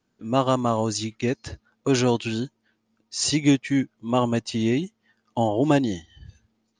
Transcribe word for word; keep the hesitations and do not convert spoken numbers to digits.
Mara-Maroziget, aujourd'hui Sighetu Marmației, en Roumanie.